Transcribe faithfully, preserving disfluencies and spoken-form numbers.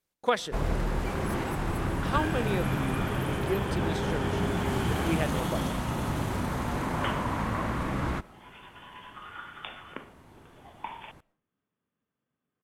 Question. How many of you would give to this church if we had no budget?